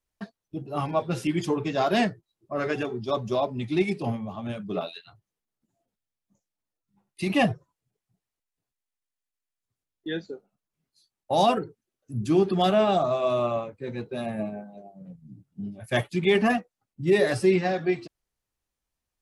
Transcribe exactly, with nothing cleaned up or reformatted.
तो हम अपना सीवी छोड़ के जा रहे हैं, और अगर जब जॉब जॉब निकलेगी तो हमें हमें बुला लेना, ठीक है? Yes sir. और जो तुम्हारा आ, क्या कहते हैं फैक्ट्री गेट है, ये ऐसे ही है भाई,